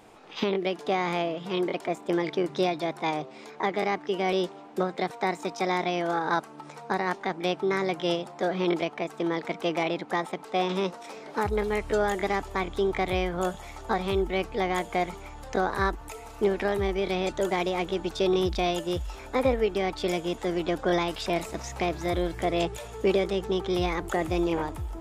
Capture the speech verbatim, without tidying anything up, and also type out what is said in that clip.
Hand brake क्या है, hand brake का इस्तेमाल क्यों किया जाता है। अगर आपकी गाड़ी बहुत रफ्तार से चला रहे हो आप और आपका ब्रेक ना लगे तो हैंड ब्रेक का इस्तेमाल करके गाड़ी रुका सकते हैं। और नंबर टू, अगर आप पार्किंग कर रहे हो और हैंड ब्रेक लगाकर तो आप न्यूट्रल में भी रहे तो गाड़ी आगे पीछे नहीं जाएगी। अगर वीडियो अच्छी लगी तो वीडियो को लाइक शेयर सब्सक्राइब ज़रूर करें। वीडियो देखने के लिए आपका धन्यवाद।